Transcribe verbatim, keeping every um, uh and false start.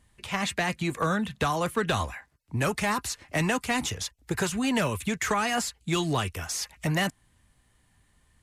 Cash back you've earned dollar for dollar. No caps and no catches, because we know if you try us, you'll like us. And that